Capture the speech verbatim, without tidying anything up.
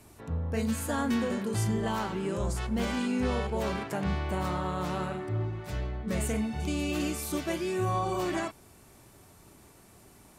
Pensando en tus labios me dio por cantar, me sentí superior a